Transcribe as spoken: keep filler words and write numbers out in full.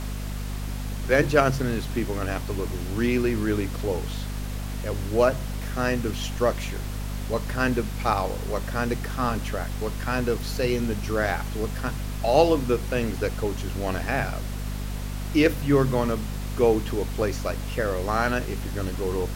Ben Johnson and his people are going to have to look really, really close at what kind of structure, what kind of power, what kind of contract, what kind of say in the draft, what kind, all of the things that coaches want to have. If you're going to go to a place like Carolina, if you're going to go to a